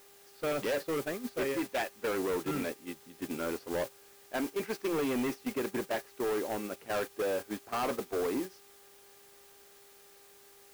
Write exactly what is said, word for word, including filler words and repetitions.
uh, yep. sort of thing. So, it yeah. did that very well, didn't mm. it? You, you didn't notice a lot. Um, interestingly, in this, you get a bit of backstory on the character who's part of the boys.